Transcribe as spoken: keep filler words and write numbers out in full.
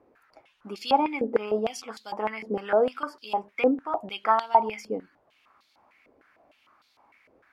Difieren entre ellas los patrones melódicos y el tempo de cada variación.